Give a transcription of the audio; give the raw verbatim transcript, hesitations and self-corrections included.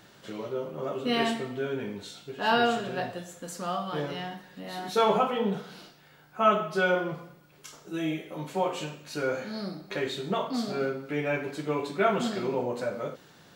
So I don't know, that was yeah. at Lisbon Durnings. Oh, the, the small one, yeah. yeah, yeah. So having had um, the unfortunate uh, mm. case of not mm. uh, being able to go to grammar school mm. or whatever,